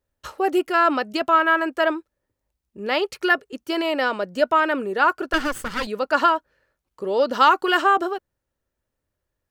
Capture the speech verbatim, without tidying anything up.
बह्वधिकमद्यपानानन्तरं nightclub इत्यनेन मद्यपानं निराकृतः सः युवकः क्रोधाकुलः अभवत्।